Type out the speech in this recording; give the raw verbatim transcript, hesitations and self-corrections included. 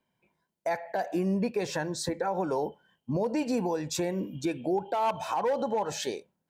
একটা ইন্ডিকেশন, সেটা হলো মোদিজি বলছেন যে গোটা ভারতবর্ষে